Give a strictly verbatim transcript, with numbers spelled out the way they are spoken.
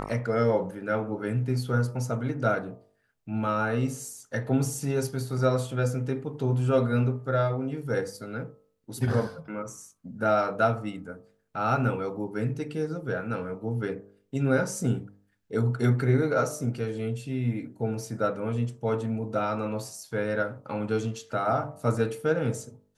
É, que é óbvio, né? O governo tem sua responsabilidade, mas é como se as pessoas elas estivessem o tempo todo jogando para o universo, né? Os problemas da, da vida. Ah, não, é o governo que tem que resolver. Ah, não, é o governo. E não é assim. Eu, eu creio assim que a gente, como cidadão, a gente pode mudar na nossa esfera, onde a gente está, fazer a diferença.